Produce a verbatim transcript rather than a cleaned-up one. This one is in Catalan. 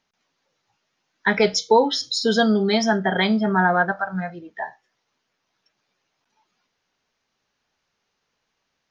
Aquests pous s'usen només en terrenys amb elevada permeabilitat.